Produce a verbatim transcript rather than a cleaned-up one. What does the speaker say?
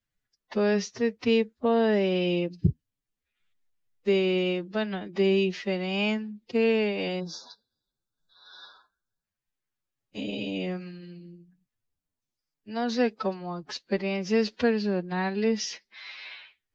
todo este tipo de, de, bueno, de diferentes, em, no sé, como experiencias personales